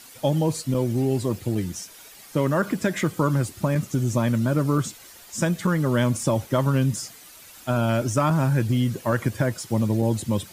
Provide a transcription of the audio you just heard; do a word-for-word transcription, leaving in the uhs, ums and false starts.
almost no rules or police. So an architecture firm has plans to design a metaverse centering around self-governance. Uh, Zaha Hadid Architects, one of the world's most